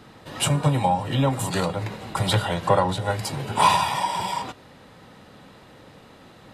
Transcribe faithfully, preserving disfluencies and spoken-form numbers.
충분히 뭐 일 년 구 개월은 금세 갈 거라고 생각이 듭니다.